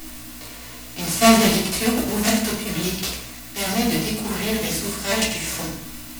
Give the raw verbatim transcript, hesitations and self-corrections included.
Une salle de lecture ouverte au public permet de découvrir les ouvrages du fonds.